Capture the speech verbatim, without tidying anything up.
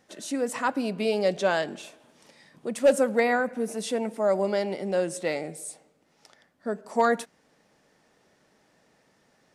She was happy being a judge, which was a rare position for a woman in those days. Her court